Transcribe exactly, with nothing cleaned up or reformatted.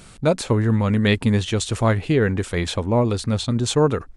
That's how your money making is justified here in the face of lawlessness and disorder.